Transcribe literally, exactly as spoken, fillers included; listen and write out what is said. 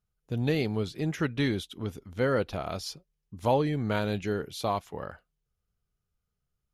The name was introduced with Veritas Volume Manager software.